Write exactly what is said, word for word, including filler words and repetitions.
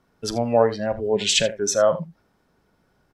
There's one more example. We'll just check this out.